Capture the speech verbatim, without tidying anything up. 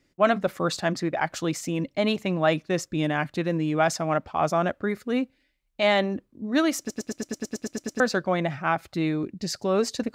one of the first times we've actually seen anything like this be enacted in the U S. I want to pause on it briefly. And really, specific are going to have to disclose to the